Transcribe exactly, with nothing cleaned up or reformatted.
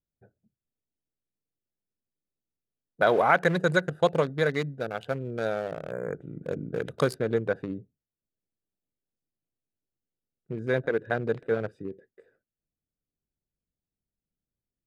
لو قعدت إن أنت تذاكر فترة كبيرة جدًا عشان ال ال القسم اللي أنت فيه. إزاي أنت بتهندل كده نفسيتك؟